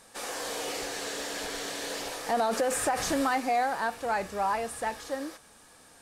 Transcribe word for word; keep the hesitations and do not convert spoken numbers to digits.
And I'll just section my hair after I dry a section.